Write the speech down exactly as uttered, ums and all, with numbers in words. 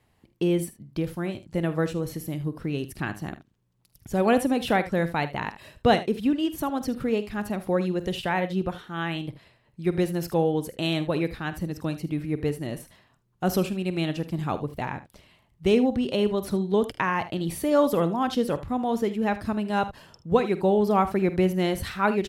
is different than a virtual assistant who creates content. So I wanted to make sure I clarified that. But if you need someone to create content for you with the strategy behind your business goals and what your content is going to do for your business, a social media manager can help with that. They will be able to look at any sales or launches or promos that you have coming up, what your goals are for your business, how you're